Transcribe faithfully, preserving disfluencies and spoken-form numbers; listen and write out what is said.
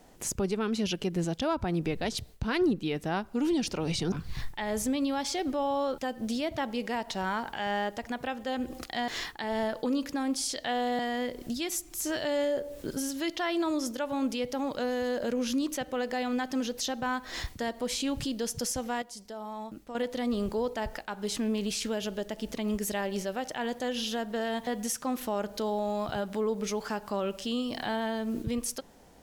Spodziewam się, że kiedy zaczęła Pani biegać, Pani dieta również trochę się e, zmieniła się, bo ta dieta biegacza e, tak naprawdę e, e, uniknąć e, jest e, zwyczajną, zdrową dietą. E, różnice polegają na tym, że trzeba te posiłki dostosować do pory treningu, tak abyśmy mieli siłę, żeby taki trening zrealizować, ale też żeby dyskomfortu, bólu brzucha, kolki, e, więc to